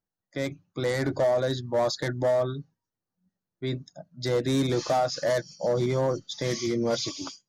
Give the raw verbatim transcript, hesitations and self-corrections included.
Keck played college basketball with Jerry Lucas at Ohio State University.